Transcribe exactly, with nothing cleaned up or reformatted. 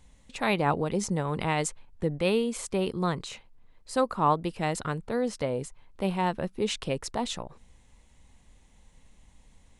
tried out what is known as the Bay State Lunch, so called because on Thursdays they have a fish cake special.